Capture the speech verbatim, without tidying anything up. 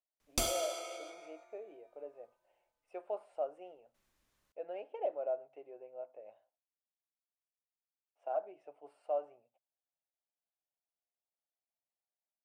Ia, de um jeito que eu ia. Por exemplo, se eu fosse sozinho, eu não ia querer morar no interior da Inglaterra. Sabe? Se eu fosse sozinho.